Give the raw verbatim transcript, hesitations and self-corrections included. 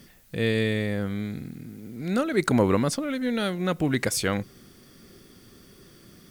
Eh, no le vi como broma, solo le vi una, una publicación.